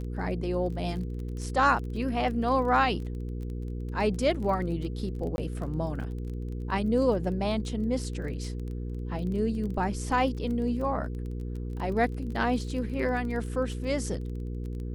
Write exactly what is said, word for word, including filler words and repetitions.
cried the old man. "Stop! You have no right." "I did warn you to keep away from Mona. I knew of the mansion mysteries. I knew you by sight in New York. I recognized you here on your first visit.